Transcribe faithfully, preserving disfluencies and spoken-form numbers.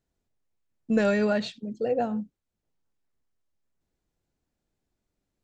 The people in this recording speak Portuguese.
Não, eu acho muito legal.